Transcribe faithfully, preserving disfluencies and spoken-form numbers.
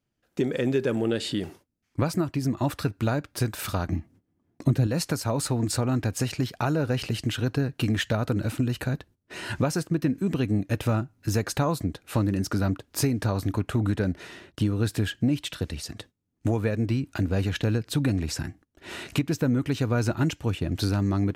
dem Ende der Monarchie. Was nach diesem Auftritt bleibt, sind Fragen. Unterlässt das Haus Hohenzollern tatsächlich alle rechtlichen Schritte gegen Staat und Öffentlichkeit? Was ist mit den übrigen etwa sechstausend von den insgesamt zehntausend Kulturgütern, die juristisch nicht strittig sind? Wo werden die an welcher Stelle zugänglich sein? Gibt es da möglicherweise Ansprüche im Zusammenhang mit